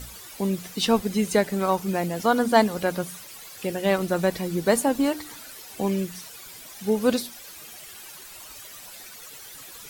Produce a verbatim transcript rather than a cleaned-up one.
Und ich hoffe, dieses Jahr können wir auch mehr in der Sonne sein oder dass generell unser Wetter hier besser wird. Und wo würdest